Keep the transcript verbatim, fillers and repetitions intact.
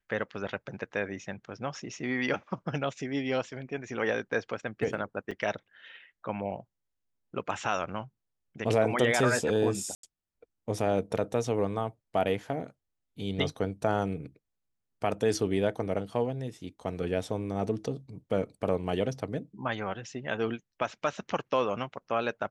pero pues de repente te dicen, pues no, sí, sí vivió, no, sí vivió, ¿sí me entiendes? Y luego ya de- después te empiezan a Ok. platicar como lo pasado, ¿no? De O que sea, cómo llegaron a entonces ese punto. es, o sea, trata sobre una pareja y nos Sí, cuentan parte de su vida cuando eran jóvenes y cuando ya son adultos, pe- perdón, mayores también. mayores, sí, adultos, pasa por todo, ¿no? Por toda la etapa.